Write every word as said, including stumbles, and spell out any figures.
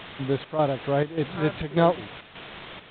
this product, right? It, the technology.